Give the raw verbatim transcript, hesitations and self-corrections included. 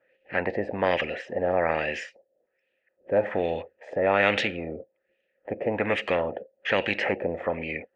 and it is marvellous in our eyes. Therefore say I unto you, the kingdom of God shall be taken from you.